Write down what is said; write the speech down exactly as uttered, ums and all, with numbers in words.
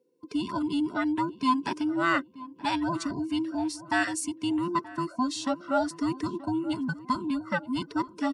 Thì All-in One đầu tiên tại Thanh Hóa, đại lộ cho Uvin Homestar City nổi bật với Photoshop House thời thượng cùng những bức tượng điêu khắc nghệ thuật theo